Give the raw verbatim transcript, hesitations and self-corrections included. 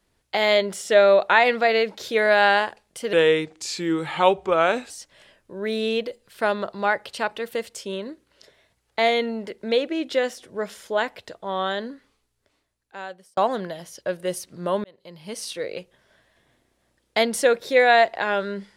And so I invited Kira today to help us read from Mark chapter fifteen and maybe just reflect on uh, the solemnness of this moment in history. And so, Kira, um,